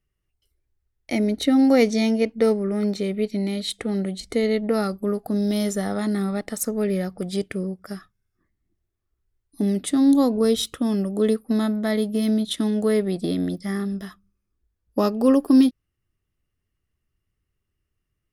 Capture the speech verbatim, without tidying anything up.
Emicungwa egyengedde obulungi ebiri n'ekitundu giteereddwa waggulu ku mmeeza abaana we batasobolera kugituuka. Omucungwa ogw'ekitundu guli ku mabbali g'emicungwa ebiri emiramba. Waggulu ku mi